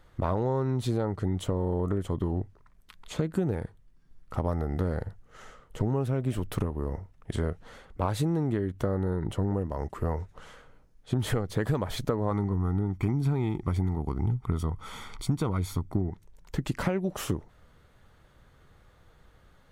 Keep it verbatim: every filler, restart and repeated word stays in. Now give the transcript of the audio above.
망원시장 근처를 저도 최근에 가봤는데 정말 살기 좋더라고요. 이제 맛있는 게 일단은 정말 많고요. 심지어 제가 맛있다고 하는 거면은 굉장히 맛있는 거거든요. 그래서 진짜 맛있었고, 특히 칼국수.